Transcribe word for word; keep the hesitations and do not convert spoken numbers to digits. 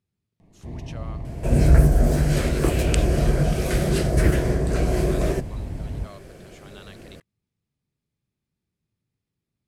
furcsa...